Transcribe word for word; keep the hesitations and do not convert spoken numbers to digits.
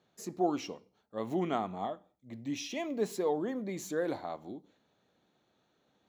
סיפור ראשון. רב הונא אמר, קדישים דשעורים דישראל הבו,